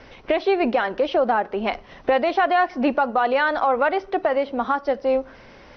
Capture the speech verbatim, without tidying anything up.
कृषि विज्ञान के शोधार्थी हैं। प्रदेश अध्यक्ष दीपक बालियान और वरिष्ठ प्रदेश महासचिव